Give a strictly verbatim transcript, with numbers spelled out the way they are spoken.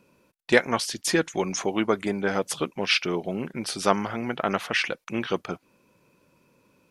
Diagnostiziert wurden vorübergehende Herzrhythmusstörungen in Zusammenhang mit einer verschleppten Grippe.